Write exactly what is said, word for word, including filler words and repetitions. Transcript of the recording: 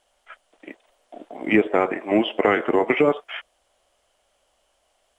iestādīt mūsu projektu robežās.